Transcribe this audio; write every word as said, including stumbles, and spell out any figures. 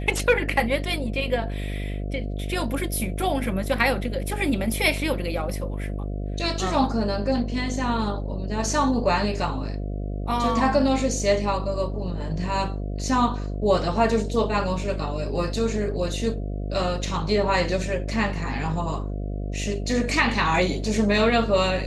就是感觉对你这个，这这又不是举重什么，就还有这个，就是你们确实有这个要求是吗？就这种可能更偏向我们叫项目管理岗位，嗯、就它更多是协调各个部门。它像我的话就是坐办公室岗位，我就是我去呃场地的话，也就是看看，然后是就是看看而已，就是没有任何